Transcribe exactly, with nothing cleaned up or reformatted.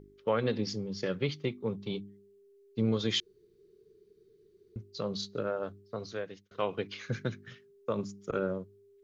Freunde, die sind mir sehr wichtig und die, die muss ich, sonst, äh, sonst werde ich traurig. Sonst äh,